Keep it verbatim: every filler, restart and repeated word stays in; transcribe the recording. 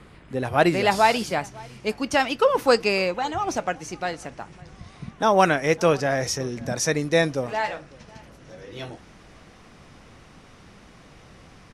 De las varillas. De las varillas. Escúchame, ¿y cómo fue que, bueno, vamos a participar del certamen? No, bueno, esto ya es el tercer intento. Claro. Veníamos